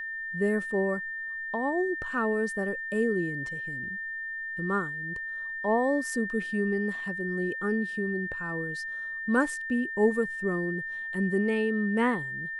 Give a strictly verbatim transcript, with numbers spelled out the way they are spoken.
Therefore, all powers that are alien to him, the mind, all superhuman, heavenly, unhuman powers, must be overthrown, and the name man